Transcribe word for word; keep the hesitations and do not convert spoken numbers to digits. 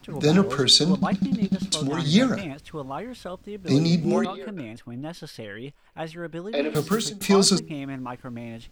than a person that's more Yira. To allow yourself the ability they need more commands when necessary, as your ability and if a person feels the game and micromanage